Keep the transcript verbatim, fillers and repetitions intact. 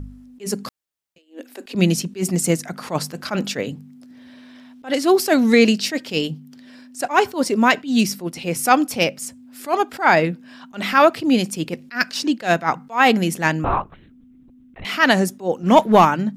is a common for community businesses across the country. But it's also really tricky. So I thought it might be useful to hear some tips from a pro on how a community can actually go about buying these landmarks. Hannah has bought not one,